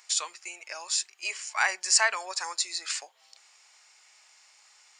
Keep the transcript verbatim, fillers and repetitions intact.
something else if I decide on what I want to use it for.